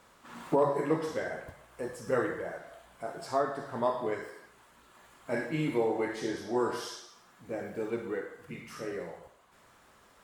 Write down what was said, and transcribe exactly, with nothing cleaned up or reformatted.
Well, it looks bad. It's very bad. Uh, it's hard to come up with an evil which is worse than deliberate betrayal.